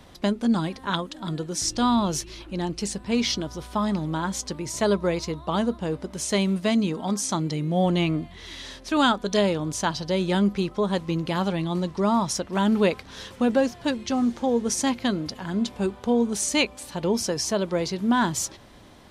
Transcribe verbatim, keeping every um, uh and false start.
spent the night out under the stars in anticipation of the final Mass to be celebrated by the Pope at the same venue on Sunday morning. Throughout the day on Saturday, young people had been gathering on the grass at Randwick, where both Pope John Paul the Second and Pope Paul the Sixth had also celebrated Mass.